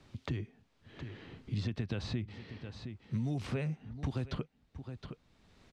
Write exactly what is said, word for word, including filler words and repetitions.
Ils étaient assez mauvais pour être, pour être